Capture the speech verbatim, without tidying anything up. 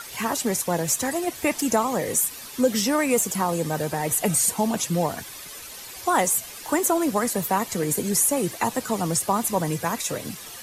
Cashmere sweaters starting at fifty dollars. Luxurious Italian leather bags, and so much more. Plus, Quince only works with factories that use safe, ethical, and responsible manufacturing.